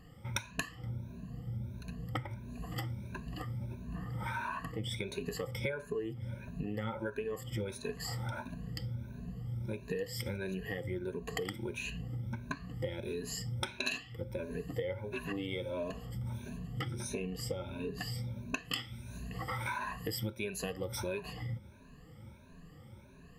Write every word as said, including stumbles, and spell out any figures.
I'm just going to take this off carefully, not ripping off the joysticks. Like this, and then you have your little plate, which that is. Put that right there. Hopefully it uh, is the same size. This is what the inside looks like.